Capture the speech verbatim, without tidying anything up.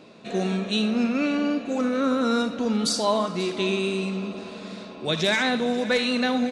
إن كنتم صادقين وجعلوا بينه